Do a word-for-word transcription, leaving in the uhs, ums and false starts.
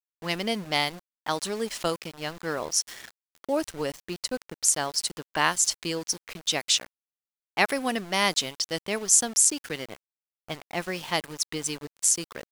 women and men, elderly folk and young girls, forthwith betook themselves to the vast fields of conjecture. Every one imagined that there was some secret in it, and every head was busy with the secret.